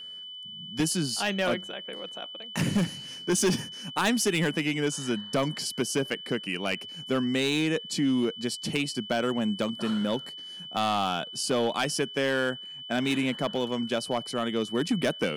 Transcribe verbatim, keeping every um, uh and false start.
This is... I know a, exactly what's happening. This is... I'm sitting here thinking this is a Dunk-specific cookie. Like, they're made to just taste better when dunked in milk. Uh, so I sit there, and I'm eating a couple of them. Jess walks around and goes, where'd you get those?